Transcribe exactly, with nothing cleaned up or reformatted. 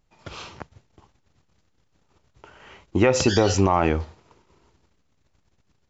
Я себя знаю.